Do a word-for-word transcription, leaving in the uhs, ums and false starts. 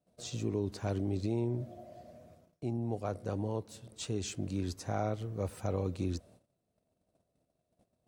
چی جلوتر میریم این مقدمات چشمگیرتر و فراگیرتر